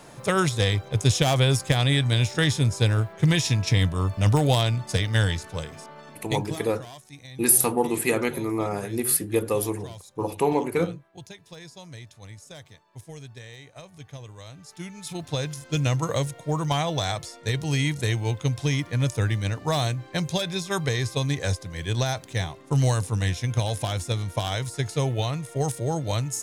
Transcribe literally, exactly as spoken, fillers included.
Thursday at the Chavez County Administration Center, Commission Chamber, number one, Saint Mary's Place. رحتهم قبل كده لسه برضو في اماكن انا نفسي بجد ازورهم. رحتهم قبل كده. Will take place on May twenty-second. Before the day of the color run, students will pledge the number of quarter mile laps they believe they will complete in a thirty minute run, and pledges are based on the estimated lap count. For more information, call five seven five, six oh one, four four one six.